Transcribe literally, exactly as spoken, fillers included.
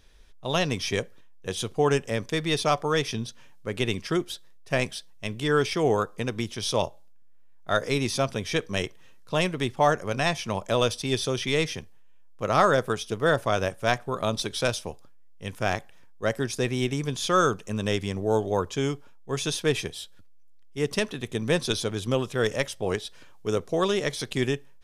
a landing ship that supported amphibious operations by getting troops, tanks, and gear ashore in a beach assault. Our eighty-something shipmate claimed to be part of a national L S T association, but our efforts to verify that fact were unsuccessful. In fact, records that he had even served in the Navy in World War Two were suspicious. He attempted to convince us of his military exploits with a poorly executed